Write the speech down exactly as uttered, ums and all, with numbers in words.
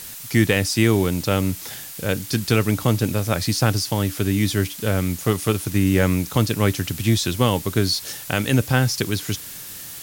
good S E O and um, uh, d- delivering content that's actually satisfied for the user, um, for, for for the um, content writer to produce as well. Because um, in the past it was. For